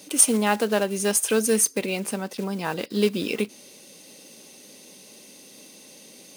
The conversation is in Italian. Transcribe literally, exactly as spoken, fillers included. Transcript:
Segnata dalla disastrosa esperienza matrimoniale, Levi